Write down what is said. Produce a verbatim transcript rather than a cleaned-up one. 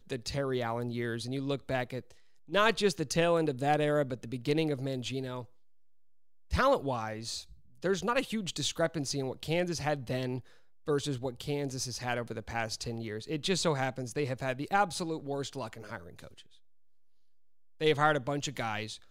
the Terry Allen years and you look back at not just the tail end of that era, but the beginning of Mangino, talent-wise, there's not a huge discrepancy in what Kansas had then versus what Kansas has had over the past ten years. It just so happens they have had the absolute worst luck in hiring coaches. They have hired a bunch of guys